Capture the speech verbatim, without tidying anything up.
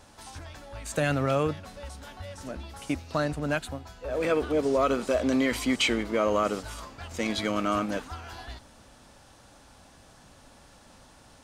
stay on the road, but keep playing for the next one. Yeah, we have a, we have a lot of that in the near future. We've got a lot of things going on that